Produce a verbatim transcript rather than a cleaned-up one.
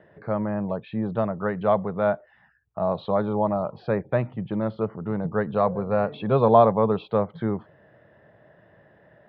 come in. Like, she's done a great job with that. Uh, so I just want to say thank you, Janessa, for doing a great job with that. She does a lot of other stuff too.